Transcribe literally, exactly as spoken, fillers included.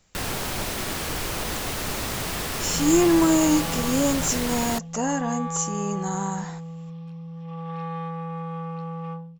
фильмы квентина тарантино